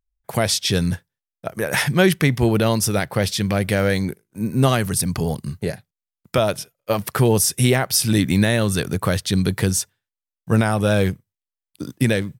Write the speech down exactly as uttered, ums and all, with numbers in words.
question, most people would answer that question by going, neither is important. Yeah. But of course, he absolutely nails it with the question, because Ronaldo, you know,